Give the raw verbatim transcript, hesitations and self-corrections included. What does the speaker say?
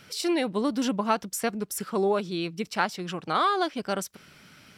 Що не було дуже багато псевдопсихології в дівчачих журналах, яка розповідає